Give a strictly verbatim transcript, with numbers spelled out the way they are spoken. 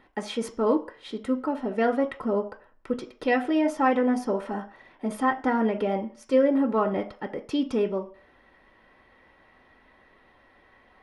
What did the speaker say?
As she spoke, she took off her velvet cloak, put it carefully aside on a sofa, and sat down again, still in her bonnet, at the tea-table.